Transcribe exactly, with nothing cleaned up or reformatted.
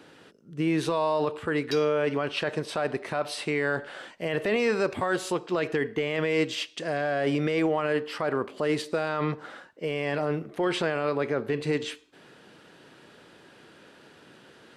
These all look pretty good. You want to check inside the cups here. And if any of the parts look like they're damaged, uh, you may want to try to replace them. And unfortunately, on like a vintage